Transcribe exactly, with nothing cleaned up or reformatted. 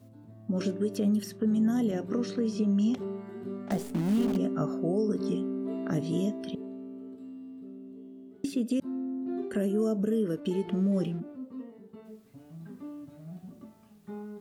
Может быть, они вспоминали о прошлой зиме, о снеге, о холоде, о ветре. Они сидели на краю обрыва перед морем.